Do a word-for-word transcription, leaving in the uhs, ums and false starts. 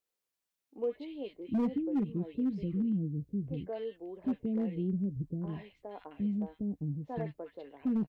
مجھے یہ دیکھ کر بڑی مایوسی ہوئی کہ کل بوڑھا بھکاری آہستہ آہستہ سڑک پر چل رہا تھا۔